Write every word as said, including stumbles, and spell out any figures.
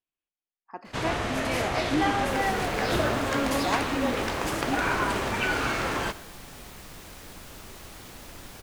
Хадагтай